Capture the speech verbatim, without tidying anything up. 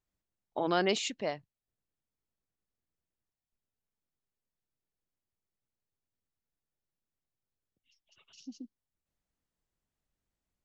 Ona ne şüphe.